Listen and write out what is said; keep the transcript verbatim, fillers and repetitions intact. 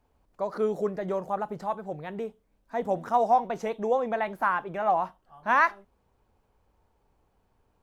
ก็คือคุณจะโยนความรับผิดชอบให้ผมงั้นดิให้ผมเข้าห้องไปเช็คดูว่ามีแมลงสาบอีกแล้วเหรอฮะ